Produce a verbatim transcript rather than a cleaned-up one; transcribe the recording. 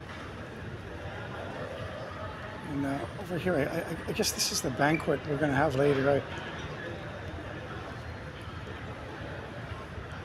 And uh, over here, I, I guess this is the banquet we're going to have later. I,